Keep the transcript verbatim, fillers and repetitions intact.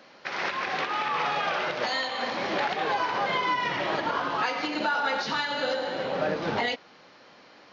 And I think about my childhood, and I